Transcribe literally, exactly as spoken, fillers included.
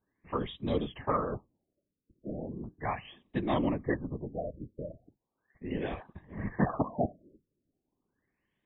first noticed her, um, gosh, did not want to take her to the ball and stuff. Yeah.